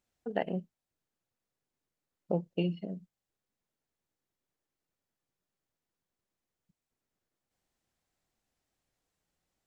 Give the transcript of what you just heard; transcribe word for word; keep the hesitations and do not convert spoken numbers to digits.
ولا ايه؟ اوكي حلو.